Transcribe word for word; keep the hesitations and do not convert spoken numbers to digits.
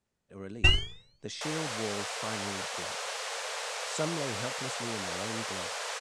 A relief, the shield walls finally broke. Some lay helplessly in their own blood.